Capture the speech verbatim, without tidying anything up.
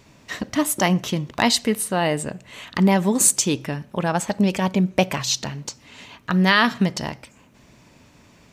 dass dein Kind beispielsweise an der Wursttheke oder was hatten wir gerade, im Bäckerstand, am Nachmittag